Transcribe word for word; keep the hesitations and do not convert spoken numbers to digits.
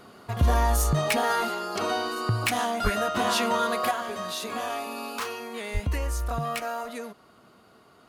Last night, night, when I put you on a copy machine, yeah. This photo you